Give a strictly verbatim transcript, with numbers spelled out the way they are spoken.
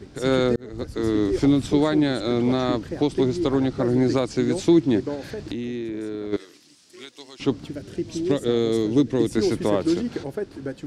Фінансування на послуги сторонніх організацій відсутні, і для того, щоб виправити ситуацію.